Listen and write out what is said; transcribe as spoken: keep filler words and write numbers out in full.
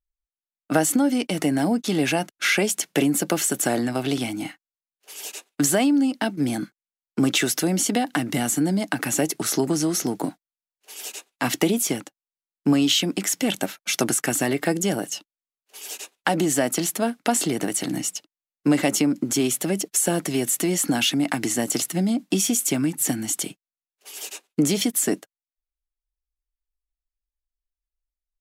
В основе этой науки лежат шесть принципов социального влияния. Взаимный обмен. Мы чувствуем себя обязанными оказать услугу за услугу. Авторитет. Мы ищем экспертов, чтобы сказали, как делать. Обязательство, последовательность. Мы хотим действовать в соответствии с нашими обязательствами и системой ценностей. Дефицит.